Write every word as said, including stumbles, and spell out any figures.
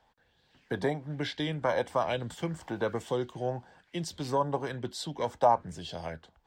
Bedenken bestehen bei etwa einem Fünftel der Bevölkerung, insbesondere in Bezug auf Datensicherheit.